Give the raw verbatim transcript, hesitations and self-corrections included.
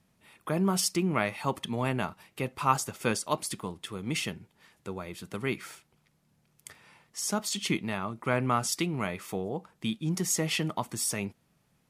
Grandma Stingray helped Moana get past the first obstacle to her mission, the waves of the reef. Substitute now Grandma Stingray for the intercession of the saint.